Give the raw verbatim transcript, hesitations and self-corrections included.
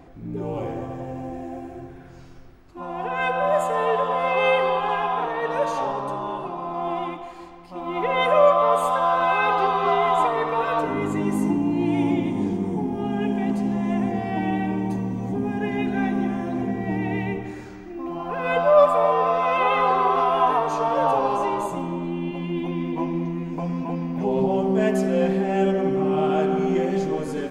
Bethlehem.